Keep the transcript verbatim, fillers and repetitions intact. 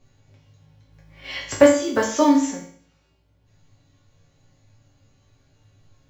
Спасибо, солнце.